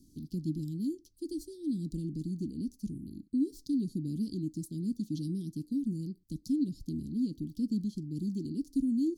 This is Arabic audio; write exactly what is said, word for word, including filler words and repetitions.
الكذب عليك فتفاعل عبر البريد الإلكتروني. وفقا لخبراء الاتصالات في جامعة كورنيل، تقل احتمالية الكذب في البريد الإلكتروني